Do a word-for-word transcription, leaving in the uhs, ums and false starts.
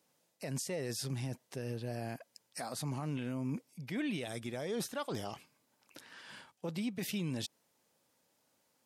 en serie som heter, ja, som handler om gulljägare i Australia. Og de befinner